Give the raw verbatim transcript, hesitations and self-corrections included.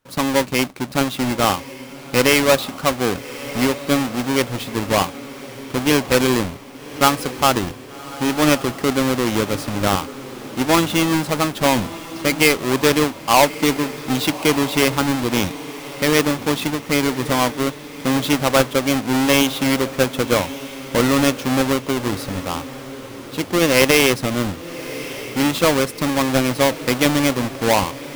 선거 개입 규탄 시위가 엘에이와 시카고, 뉴욕 등 미국의 도시들과 독일 베를린, 프랑스 파리, 일본의 도쿄 등으로 이어졌습니다. 이번 시위는 사상 처음 세계 오 대륙 아홉 개국 이십 개 도시의 한인들이 해외 동포 시국회의를 구성하고 동시다발적인 릴레이 시위로 펼쳐져 언론의 주목을 끌고 있습니다. 십구 일 엘에이에서는 윌셔 웨스턴 광장에서 백여 명의 동포와